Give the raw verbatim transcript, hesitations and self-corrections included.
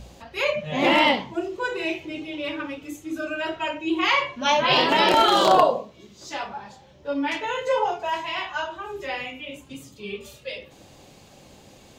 हैं। उनको देखने के लिए हमें किसकी जरूरत पड़ती है? शाबाश। तो मैटर जो होता है, अब हम जाएंगे इसकी स्टेज पे।